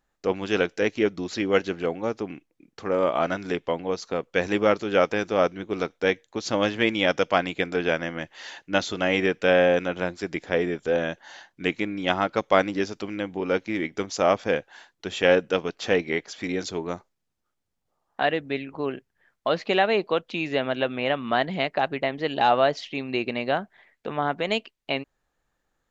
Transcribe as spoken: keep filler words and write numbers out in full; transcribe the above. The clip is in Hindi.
तो अब मुझे लगता है कि अब दूसरी बार जब जाऊंगा तो थोड़ा आनंद ले पाऊंगा उसका। पहली बार तो जाते हैं तो आदमी को लगता है कि कुछ समझ में ही नहीं आता पानी के अंदर जाने में, ना सुनाई देता है ना ढंग से दिखाई देता है। लेकिन यहाँ का पानी जैसा तुमने बोला कि एकदम साफ है, तो शायद अब अच्छा एक एक्सपीरियंस होगा। अरे बिल्कुल। और उसके अलावा एक और चीज है, मतलब मेरा मन है काफी टाइम से लावा स्ट्रीम देखने का। तो वहां पे ना एक